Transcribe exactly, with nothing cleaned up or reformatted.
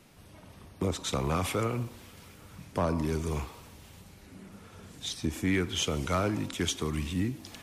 Μας ξανάφεραν πάλι εδώ στη θεία του Σαγκάλη και στο Οργή